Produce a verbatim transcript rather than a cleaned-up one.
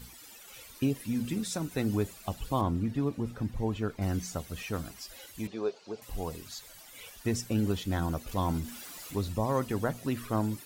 If you do something with aplomb, you do it with composure and self-assurance. You do it with poise. This English noun, aplomb, was borrowed directly from